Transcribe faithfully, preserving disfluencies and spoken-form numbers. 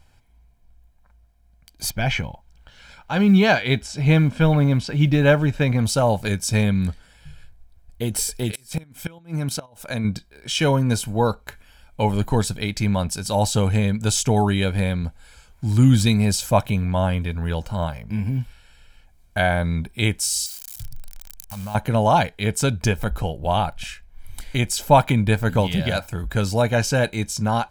special. I mean, yeah, it's him filming himself. He did everything himself. It's him. It's it's him filming himself and showing this work over the course of eighteen months. It's also him, the story of him losing his fucking mind in real time. Mm-hmm. And it's, I'm not gonna lie, it's a difficult watch. It's fucking difficult yeah. to get through because, like I said, it's not